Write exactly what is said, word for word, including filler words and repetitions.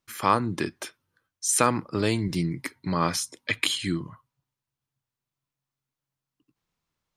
funded, some lending must occur.